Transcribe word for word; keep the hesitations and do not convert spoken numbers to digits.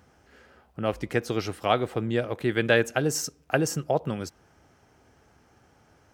Und auf die ketzerische Frage von mir, okay, wenn da jetzt alles, alles in Ordnung ist,